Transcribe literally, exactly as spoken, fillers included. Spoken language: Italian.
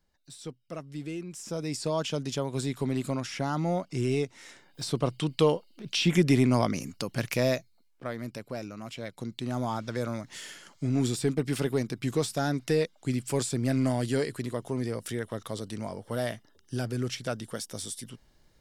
sopravvivenza dei social, diciamo così, come li conosciamo, e soprattutto cicli di rinnovamento, perché probabilmente è quello, no? Cioè continuiamo ad avere un, un uso sempre più frequente, più costante, quindi forse mi annoio e quindi qualcuno mi deve offrire qualcosa di nuovo. Qual è la velocità di questa sostituzione?